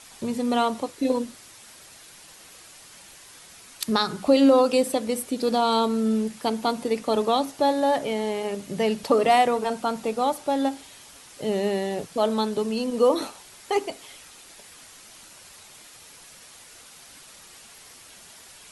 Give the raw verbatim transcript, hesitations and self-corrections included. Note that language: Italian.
Mi sembrava un po' più... Ma quello che si è vestito da mm, cantante del coro gospel, eh, del torero cantante gospel, eh, Colman Domingo.